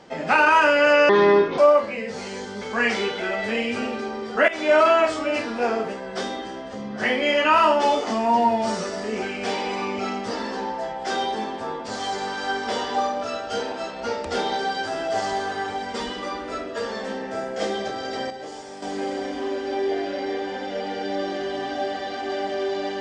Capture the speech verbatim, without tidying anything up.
And I forgive you. Bring it to me. Bring your sweet loving. Bring it on home to me.